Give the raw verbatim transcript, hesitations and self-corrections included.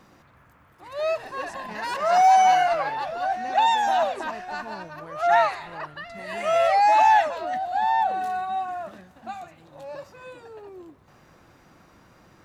This cat is a thoroughbred. Never been outside the home where she was born till now.